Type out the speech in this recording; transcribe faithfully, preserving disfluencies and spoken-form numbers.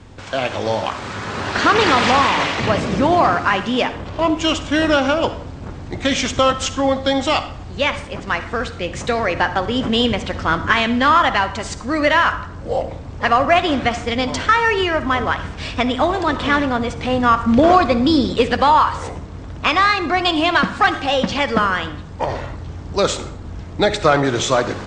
Tag along. Coming along was your idea. I'm just here to help, in case you start screwing things up. Yes, it's my first big story, but believe me, Mister Klump, I am not about to screw it up. Whoa. I've already invested an entire year of my life, and the only one counting on this paying off more than me is the boss. And I'm bringing him a front-page headline. Oh, listen, next time you decide to